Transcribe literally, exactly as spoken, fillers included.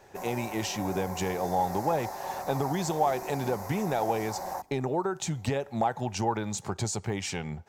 any issue with M J along the way. And the reason why it ended up being that way is in order to get Michael Jordan's participation